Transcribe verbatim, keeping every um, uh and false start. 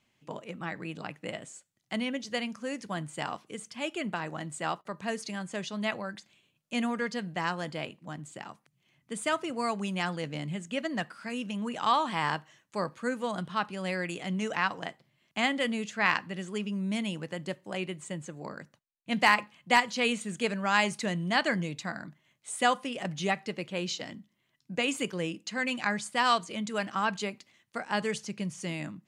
It might read like this. An image that includes oneself is taken by oneself for posting on social networks in order to validate oneself. The selfie world we now live in has given the craving we all have for approval and popularity a new outlet and a new trap that is leaving many with a deflated sense of worth. In fact, that chase has given rise to another new term, selfie objectification, basically turning ourselves into an object for others to consume.